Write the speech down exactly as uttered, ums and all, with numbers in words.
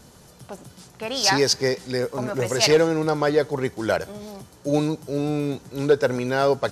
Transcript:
pues quería. Sí, es que le, le ofrecieron en una malla curricular uh-huh. un, un, un determinado paquete